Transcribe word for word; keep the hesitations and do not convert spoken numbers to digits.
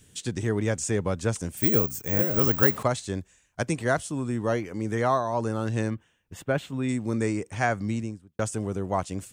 Interested to hear what he had to say about Justin Fields. And yeah. that was a great question. I think you're absolutely right. I mean, they are all in on him, especially when they have meetings with Justin where they're watching